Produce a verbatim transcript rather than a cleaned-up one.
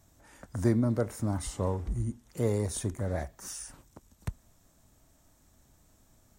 ddim yn berthnasol i e-sigarets.